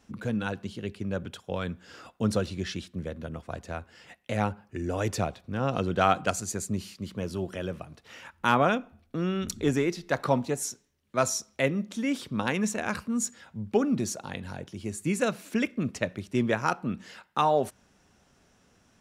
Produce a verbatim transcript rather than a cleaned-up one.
können halt nicht ihre Kinder betreuen und solche Geschichten werden dann noch weiter erläutert. Ne? Also da, das ist jetzt nicht, nicht mehr so relevant. Aber mh, ihr seht, da kommt jetzt was endlich meines Erachtens bundeseinheitlich ist. Dieser Flickenteppich, den wir hatten auf